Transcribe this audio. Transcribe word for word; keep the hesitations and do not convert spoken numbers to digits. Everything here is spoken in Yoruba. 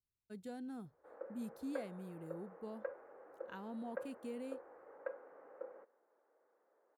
ọjọ́ náà bíi kí ẹ̀mí rẹ̀ ó bọ́. Àwọn ọmọ kékeré